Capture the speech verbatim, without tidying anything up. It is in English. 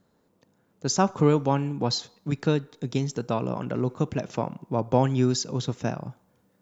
the South Korea won was weaker against the dollar on the local platform while bond yields also fell